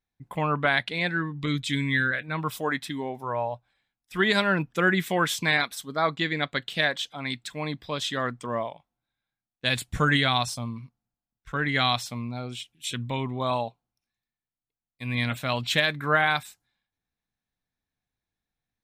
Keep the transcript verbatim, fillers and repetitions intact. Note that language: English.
cornerback Andrew Booth Junior at number forty-two overall. three hundred thirty-four snaps without giving up a catch on a twenty-plus yard throw. That's pretty awesome. Pretty awesome. That should bode well in the N F L. Chad Graff,